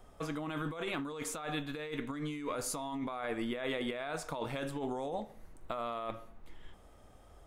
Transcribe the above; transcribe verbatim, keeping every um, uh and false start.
How's it going, everybody? I'm really excited today to bring you a song by the Yeah Yeah Yeahs called Heads Will Roll. Uh,